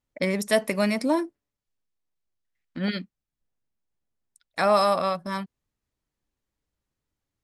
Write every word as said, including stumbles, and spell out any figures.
اللي لبس تلات تجوان يطلع. امم. اه اه اه فاهم.